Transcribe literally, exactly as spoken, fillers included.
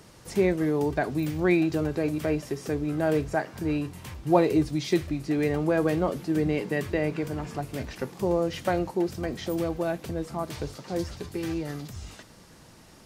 Material that we read on a daily basis, so we know exactly what it is we should be doing, and where we're not doing it, they're there giving us like an extra push, phone calls to make sure we're working as hard as we're supposed to be. And